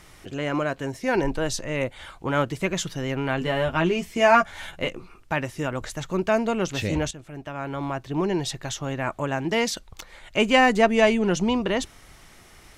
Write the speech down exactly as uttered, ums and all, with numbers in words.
le llamó la atención. Entonces, eh, una noticia que sucedía en una aldea de Galicia, eh, parecido a lo que estás contando, los vecinos sí. se enfrentaban a un matrimonio, en ese caso era holandés. Ella ya vio ahí unos mimbres,